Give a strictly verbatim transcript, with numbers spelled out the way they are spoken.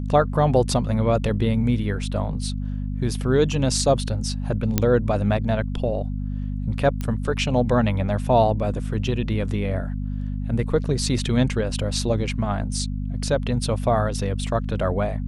Clark grumbled something about there being meteor stones, whose ferruginous substance had been lured by the magnetic pole, and kept from frictional burning in their fall by the frigidity of the air, and they quickly ceased to interest our sluggish minds, except in so far as they obstructed our way.